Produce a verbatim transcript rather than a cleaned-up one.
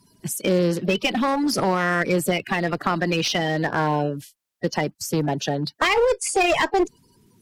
is vacant homes, or is it kind of a combination of the types you mentioned? I would say up until